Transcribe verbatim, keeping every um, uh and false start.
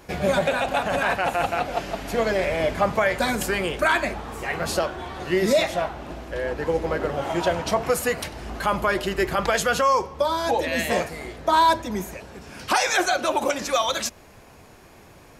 というわけで、えー、乾杯ついにプラネットやりました。リリースしました。えー、デコボコマイクロフォンフューチャリングチョップスティック、乾杯聞いて乾杯しましょう。バーって見せバーって見せ。はい、皆さんどうもこんにちは。私